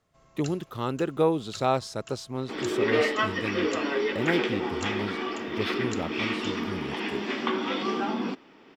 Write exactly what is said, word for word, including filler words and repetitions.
تِہُنٛد خانٛدر گوٚو زٕساس ستھَس منٛز تہٕ سۄ ٲس تِہنٛدٮ۪ن این آٮٔی ٹی دۄہَن منٛز جشنو راگھون سٕنٛز جوٗنیر تہِ۔